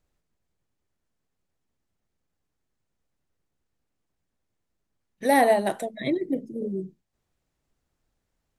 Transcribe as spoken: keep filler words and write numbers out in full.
لا لا لا طبعا، ايه اللي انت بتقوله؟